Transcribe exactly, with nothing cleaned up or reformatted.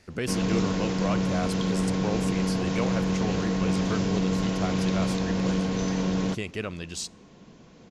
They're basically doing a remote broadcast because it's a world feed, so they don't have control of replays. I've heard more than a few times they've asked for replays. They can't get them. They just